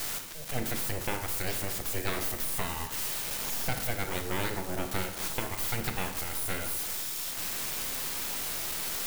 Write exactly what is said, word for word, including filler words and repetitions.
interesting conversations with you guys with uh, stuff that on my mind a little bit, sort of think about this is